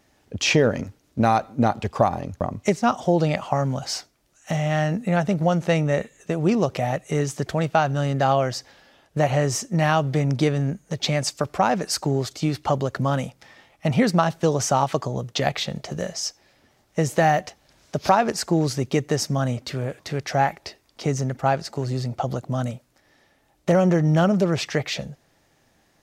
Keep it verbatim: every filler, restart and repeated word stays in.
cheering, not not decrying from. It's not holding it harmless. And you know, I think one thing that, that we look at is the twenty-five million dollars that has now been given the chance for private schools to use public money. And here's my philosophical objection to this, is that the private schools that get this money to, to attract kids into private schools using public money, they're under none of the restriction